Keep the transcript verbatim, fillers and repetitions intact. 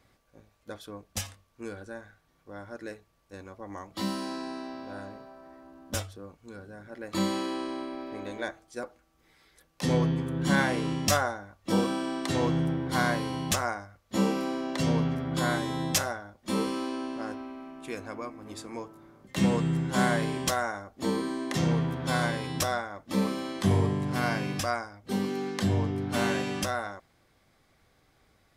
Đập xuống, ngửa ra và hất lên để nó vào móng. Đấy. Đập xuống, ngửa ra, hất lên. Mình đánh lại dậm. Một, hai, ba, bốn. Một, hai, ba, bốn. Một, hai, ba, bốn. Và chuyển hợp âm vào nhịp số một. Một, hai, ba, bốn. Một, hai, ba, bốn. Một, hai, ba, bốn. Một, hai, ba.